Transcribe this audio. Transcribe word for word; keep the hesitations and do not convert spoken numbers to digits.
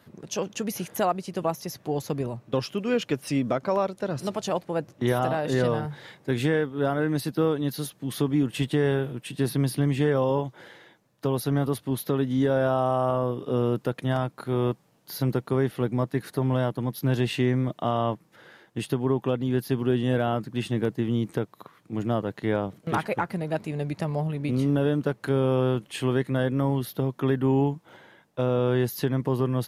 Čo, čo by si chcela, aby ti to vlastne spôsobilo? Doštuduješ, keď si bakalár teraz? No počkej, odpověď já, teda ještě jo. na... Takže já nevím, jestli to něco způsobí, určitě, určitě si myslím, že jo. Ptalo se mi na to spousta lidí a já e, tak nějak e, jsem takovej flegmatik v tomhle, já to moc neřeším a když to budou kladné věci, budu jedině rád, když negativní, tak možná taky. A no, aké, aké negatívne by tam mohly být? Nevím, tak člověk najednou z toho klidu je středem pozornosti